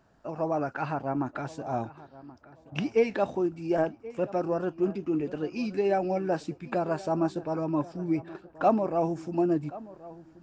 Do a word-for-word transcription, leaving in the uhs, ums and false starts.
robala ka hara makase ao. D A ka kgwedi ya February twenty twenty-three e ile ya ngolla sepikara sa Masepala wa Mafuwe ka mora ho fumana di